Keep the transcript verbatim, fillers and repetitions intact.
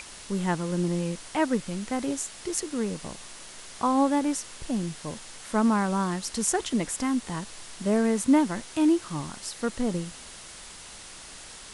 We have eliminated everything that is disagreeable, all that is painful, from our lives to such an extent that there is never any cause for pity.